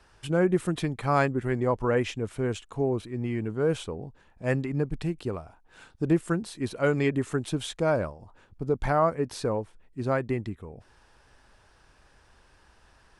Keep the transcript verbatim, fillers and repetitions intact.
There's no difference in kind between the operation of first cause in the universal and in the particular. The difference is only a difference of scale, but the power itself is identical.